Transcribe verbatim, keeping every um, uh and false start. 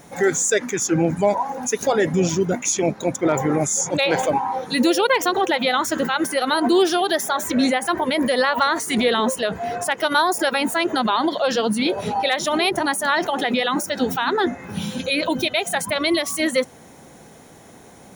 que c'est que ce mouvement? C'est quoi les douze jours d'action contre la violence contre ben, les femmes? Les douze jours d'action contre la violence contre les femmes, c'est vraiment douze jours de sensibilisation pour mettre de l'avant ces violences-là. Ça commence le vingt-cinq novembre, aujourd'hui, qui est la Journée internationale contre la violence faite aux femmes. Et au Québec, ça se termine le six décembre.